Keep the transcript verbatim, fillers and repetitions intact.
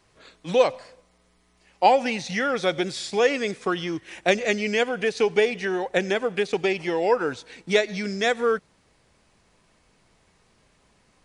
Look, all these years I've been slaving for you, and, and you never disobeyed your and never disobeyed your orders. Yet you never